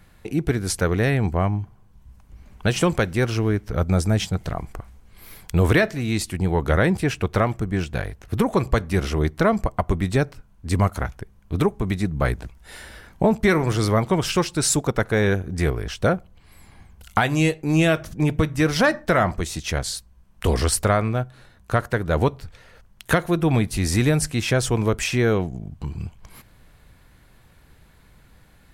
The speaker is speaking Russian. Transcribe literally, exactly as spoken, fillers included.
и предоставляем вам... Значит, он поддерживает однозначно Трампа. Но вряд ли есть у него гарантия, что Трамп побеждает. Вдруг он поддерживает Трампа, а победят демократы. Вдруг победит Байден. Он первым же звонком: что ж ты, сука, такая делаешь, да? А не, не, от, не поддержать Трампа сейчас тоже странно. Как тогда? Вот как вы думаете, Зеленский сейчас, он вообще...